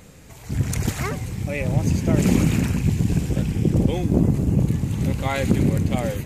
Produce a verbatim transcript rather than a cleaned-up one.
Oh yeah, once it starts. Boom. Look, I have two more tires.